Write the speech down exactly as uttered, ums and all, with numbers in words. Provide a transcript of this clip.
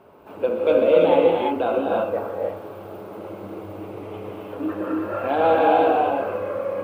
Đừng có nể nang chuyện đời nữa. À,